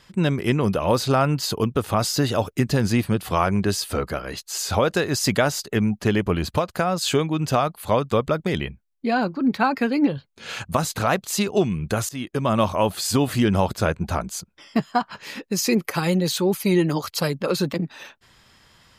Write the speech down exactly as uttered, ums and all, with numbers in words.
im In- und Ausland und befasst sich auch intensiv mit Fragen des Völkerrechts. Heute ist sie Gast im Telepolis Podcast. Schönen guten Tag, Frau Dolblak-Mehlin. Ja, guten Tag, Herr Ringel. Was treibt Sie um, dass Sie immer noch auf so vielen Hochzeiten tanzen? Es sind keine so vielen Hochzeiten. Außerdem